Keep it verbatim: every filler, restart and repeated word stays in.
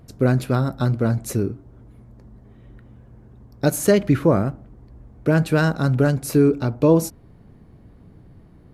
branch one and branch two. As said before, branch one and branch two are both